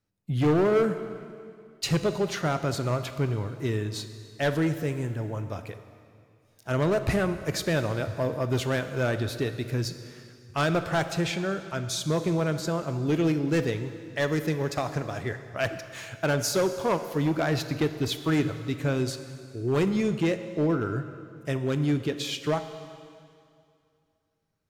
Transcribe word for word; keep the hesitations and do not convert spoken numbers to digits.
Your typical trap as an entrepreneur is everything into one bucket. And I'm going to let Pam expand on it, of this rant that I just did, because I'm a practitioner. I'm smoking what I'm selling. I'm literally living everything we're talking about here, right? And I'm so pumped for you guys to get this freedom, because when you get order and when you get struck